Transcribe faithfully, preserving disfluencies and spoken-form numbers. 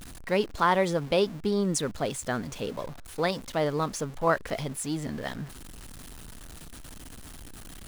Great platters of baked beans were placed on the table, flanked by the lumps of pork that had seasoned them.